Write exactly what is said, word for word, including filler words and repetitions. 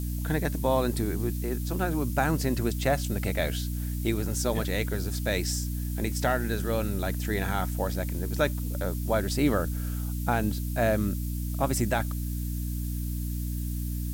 kind of get the ball into it. Would, it sometimes it would bounce into his chest from the kick out. He was in so yeah. much acres of space, and he'd started his run like three and a half, four seconds. It was like a wide receiver, and um, obviously that